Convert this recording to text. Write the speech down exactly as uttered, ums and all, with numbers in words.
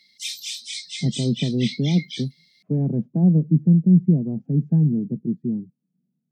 A causa de este acto, fue arrestado y sentenciado a seis años de prisión.